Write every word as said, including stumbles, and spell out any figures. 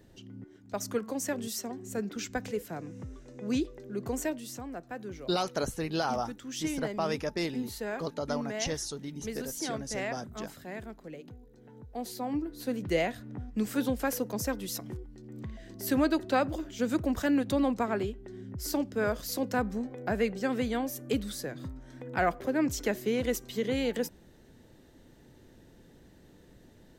Parce que le cancer du sein, ça ne touche pas que les femmes. Oui, le cancer du sein n'a pas de genre. L'altra strillava, si strappava i capelli, sœur, colta da un mère, accesso di disperazione mais aussi un père, selvaggia. Un frère, un collègue. Ensemble, solidaires, nous faisons face au cancer du sein. Ce mois d'octobre, je veux qu'on prenne le temps d'en parler, sans peur, sans tabou, avec bienveillance et douceur. Alors prenez un petit café, respirez et restez...